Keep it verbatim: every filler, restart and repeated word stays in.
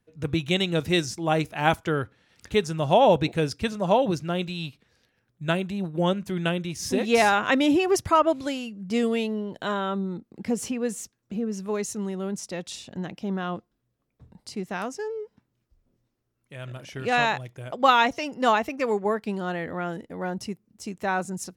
the beginning of his life after Kids in the Hall, because Kids in the Hall was ninety, ninety-one through ninety-six. Yeah, I mean, he was probably doing um because he was he was voicing Lilo and Stitch, and that came out two thousand. Yeah, I'm not sure. Yeah, something like that. Well, I think no, I think they were working on it around around two, two thousand. So